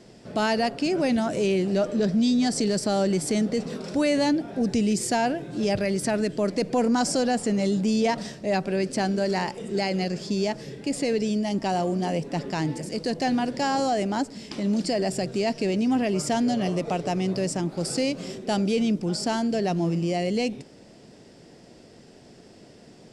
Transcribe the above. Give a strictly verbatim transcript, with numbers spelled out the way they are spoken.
Para que bueno, eh, lo, los niños y los adolescentes puedan utilizar y a realizar deporte por más horas en el día, eh, aprovechando la, la energía que se brinda en cada una de estas canchas. Esto está enmarcado además en muchas de las actividades que venimos realizando en el departamento de San José, también impulsando la movilidad eléctrica.